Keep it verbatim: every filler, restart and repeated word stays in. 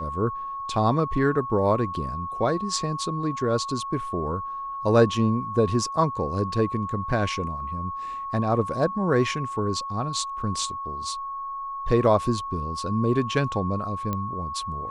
However, Tom appeared abroad again, quite as handsomely dressed as before, alleging that his uncle had taken compassion on him, and out of admiration for his honest principles, paid off his bills and made a gentleman of him once more.